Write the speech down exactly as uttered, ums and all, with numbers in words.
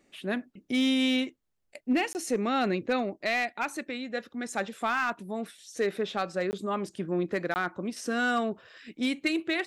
né? E nessa semana, então, é, a C P I deve começar de fato, vão ser fechados aí os nomes que vão integrar a comissão, e tem